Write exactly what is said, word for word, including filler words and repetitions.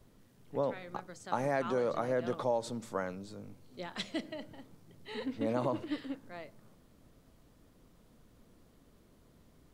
Well, I, I had to I had to call some friends and yeah, you know, right.